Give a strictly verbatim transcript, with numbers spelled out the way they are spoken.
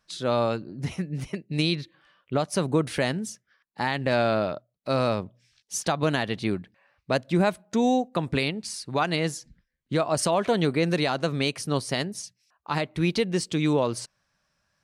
uh, they need lots of good friends and uh, a stubborn attitude. But you have two complaints. One is your assault on Yogendra Yadav makes no sense. I had tweeted this to you also.